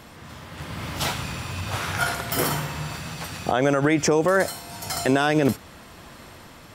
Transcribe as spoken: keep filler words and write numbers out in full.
I'm going to reach over and now I'm going to